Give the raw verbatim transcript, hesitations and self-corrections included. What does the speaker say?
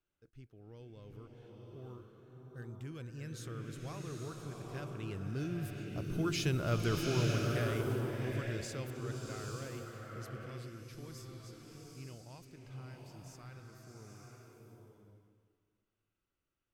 that people roll over or, or do an in-service while they're working with the company and move a portion of their four oh one k over to a self-directed I R A is because of their choices. You know, oftentimes inside of the four oh one k